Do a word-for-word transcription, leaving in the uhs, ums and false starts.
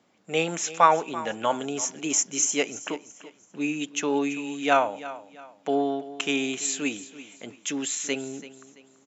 Names found in the nominees' list this year include Wee Cho Yaw, Poh Kay Swee, and Choo Seng